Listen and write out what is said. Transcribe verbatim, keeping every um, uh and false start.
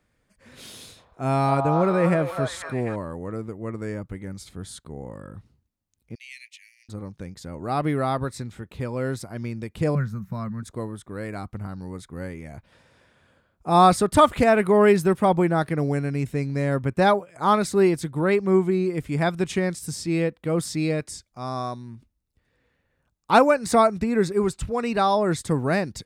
Uh, then what do they have for score? What are the, what are they up against for score? Indiana Jones, I don't think so. Robbie Robertson for Killers. I mean, the Killers and Fallout Moon score was great. Oppenheimer was great, yeah. Uh, so tough categories. They're probably not going to win anything there. But that, honestly, it's a great movie. If you have the chance to see it, go see it. Um, I went and saw it in theaters. It was twenty dollars to rent